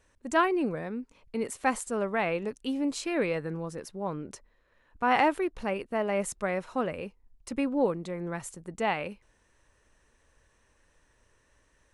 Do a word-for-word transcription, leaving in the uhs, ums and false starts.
The dining room, in its festal array, looked even cheerier than was its wont. By every plate there lay a spray of holly, to be worn during the rest of the day.